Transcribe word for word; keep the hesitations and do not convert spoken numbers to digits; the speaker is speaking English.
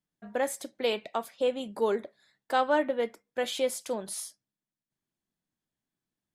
breastplate of heavy gold, covered with precious stones.